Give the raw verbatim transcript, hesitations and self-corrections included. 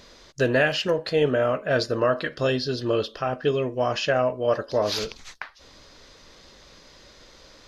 The National came out as the marketplace's most popular washout water closet.